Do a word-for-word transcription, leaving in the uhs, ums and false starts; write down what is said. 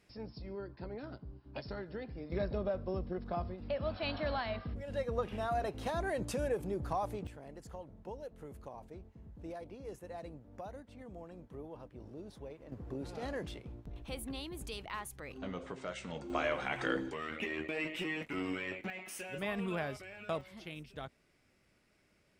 since you were coming on. I started drinking. You guys know about Bulletproof coffee? It will change your life. We're going to take a look now at a counterintuitive new coffee trend. It's called Bulletproof coffee. The idea is that adding butter to your morning brew will help you lose weight and boost energy. His name is Dave Asprey. I'm a professional biohacker. Work it, make it, do it, make sense. The man who has helped change Doctor